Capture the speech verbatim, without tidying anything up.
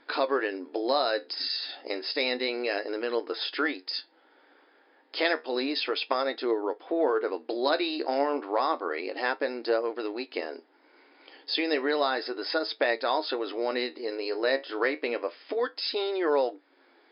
covered in blood and standing uh, in the middle of the street. Kenner police responded to a report of a bloody armed robbery. It happened uh, over the weekend. Soon they realized that the suspect also was wanted in the alleged raping of a fourteen-year-old